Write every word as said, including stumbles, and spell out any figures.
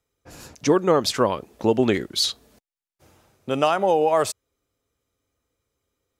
Jordan Armstrong, Global News. Nanaimo are